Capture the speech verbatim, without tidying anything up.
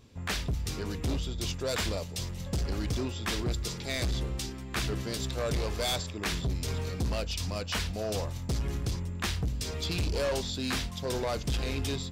It reduces the stress level. It reduces the risk of cancer. It prevents cardiovascular disease and much, much more. T L C Total Life Changes